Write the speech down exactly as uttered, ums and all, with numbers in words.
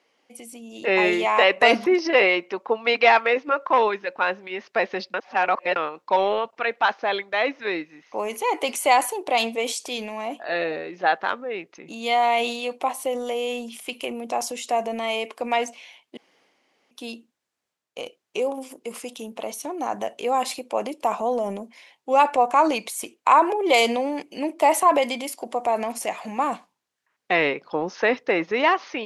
E aí Eita, a é ban desse jeito. Comigo é a mesma coisa com as minhas peças de Sarocan. Compra e parcela em dez vezes. Pois é, tem que ser assim para investir, não é? É, exatamente. E aí eu parcelei, fiquei muito assustada na época, mas que é, eu, eu fiquei impressionada. Eu acho que pode estar rolando o apocalipse. A mulher não, não quer saber de desculpa para não se arrumar? É, com certeza. E assim,